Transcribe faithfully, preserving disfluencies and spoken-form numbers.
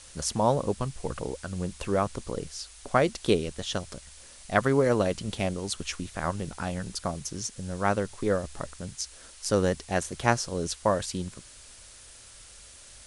the small open portal and went throughout the place, quite gay at the shelter, everywhere lighting candles which we found in iron sconces in the rather queer apartments, so that, as the castle is far seen from